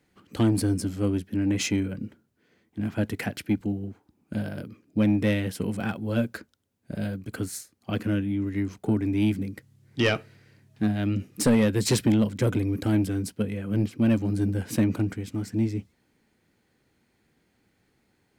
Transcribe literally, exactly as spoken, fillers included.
time zones have always been an issue, and you know, I've had to catch people uh, when they're sort of at work uh, because I can only really record in the evening. Yeah. Um, so yeah, there's just been a lot of juggling with time zones, but yeah, when when everyone's in the same country, it's nice and easy.